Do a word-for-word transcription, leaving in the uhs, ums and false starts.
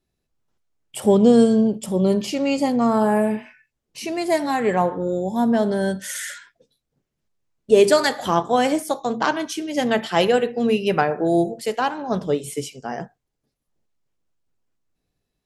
저는, 저는 취미생활, 취미생활이라고 하면은 예전에 과거에 했었던 다른 취미생활 다이어리 꾸미기 말고 혹시 다른 건 더 있으신가요?